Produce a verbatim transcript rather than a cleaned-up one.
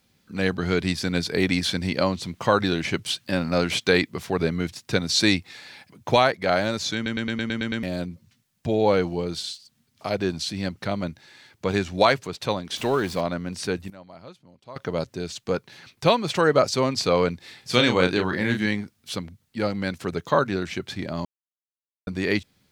neighborhood. He's in his eighties, and he owned some car dealerships in another state before they moved to Tennessee. Quiet guy, unassuming, and boy, was I didn't see him coming. But his wife was telling stories on him and said, you know, my husband won't talk about this, but tell him a story about so-and-so. And so anyway, they were interviewing some young men for the car dealerships he owned. And the